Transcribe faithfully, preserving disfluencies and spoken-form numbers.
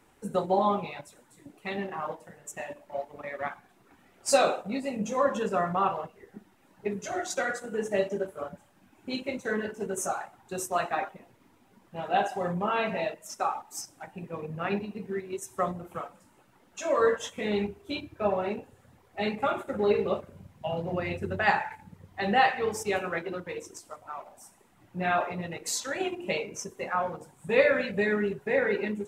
is the long answer to can an owl turn its head all the way around? So, using George as our model here, if George starts with his head to the front, he can turn it to the side, just like I can. Now that's where my head stops. I can go ninety degrees from the front. George can keep going and comfortably look all the way to the back. And that you'll see on a regular basis from owls. Now, in an extreme case, if the owl is very, very, very interested